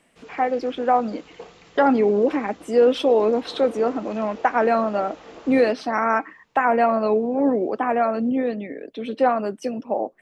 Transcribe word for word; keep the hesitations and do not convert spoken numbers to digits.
拍的就是让你让你无法接受，涉及了很多那种大量的虐杀、大量的侮辱、大量的虐女，就是这样的镜头。